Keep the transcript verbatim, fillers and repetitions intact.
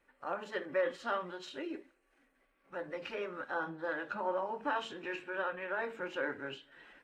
I was in bed sound asleep when they came and uh, called all passengers put on your life preservers.